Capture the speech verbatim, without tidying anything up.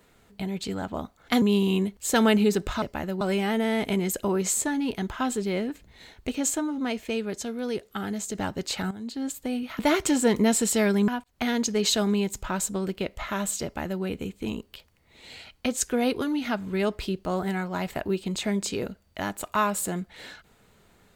energy level. I mean, someone who's a poet by the Pollyanna and is always sunny and positive, because some of my favorites are really honest about the challenges they have. That doesn't necessarily have, and they show me it's possible to get past it by the way they think. It's great when we have real people in our life that we can turn to. That's awesome.